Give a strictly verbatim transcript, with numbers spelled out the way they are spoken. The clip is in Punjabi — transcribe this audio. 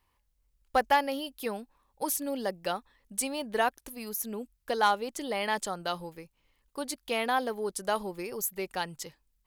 ਪਤਾ ਨਹੀਂ ਕਿਉਂ ਉਸ ਨੂੰ ਲੱਗਾ ਜਿਵੇਂ ਦਰਖ਼ਤ ਵੀ ਉਸ ਨੂੰ ਕਲਾਵੇ ਚ ਲੈਣਾ ਚਾਹੁੰਦਾ ਹੋਵੇ, ਕੁੱਝ ਕਹਿਣਾ ਲਵੋਚਦਾ ਹੋਵੇ ਉਸ ਦੇ ਕੰਨ ਚ.